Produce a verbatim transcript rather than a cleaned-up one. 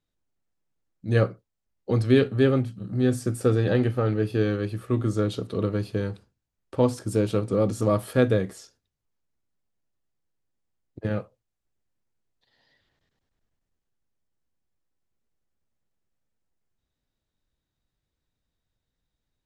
Ja. Und wäh- während mir ist jetzt tatsächlich eingefallen, welche, welche Fluggesellschaft oder welche Postgesellschaft war. Das war FedEx. Ja.